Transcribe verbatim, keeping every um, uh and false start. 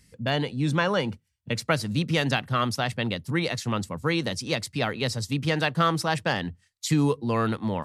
Ben, use my link at expressvpn.com slash Ben. Get three extra months for free. That's expressvpn.com slash Ben to learn more.